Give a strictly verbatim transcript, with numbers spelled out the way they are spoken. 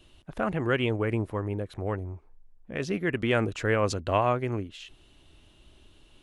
I found him ready and waiting for me next morning, as eager to be on the trail as a dog in leash.